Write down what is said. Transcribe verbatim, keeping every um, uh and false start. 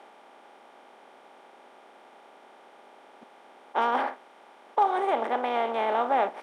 อ่าพอมันเห็นคะแนนไงแล้วแบบ